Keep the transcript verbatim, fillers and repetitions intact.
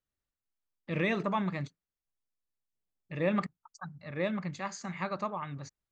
الريال طبعا ما كانش الريال ما كانش احسن الريال ما كانش احسن حاجه طبعا، بس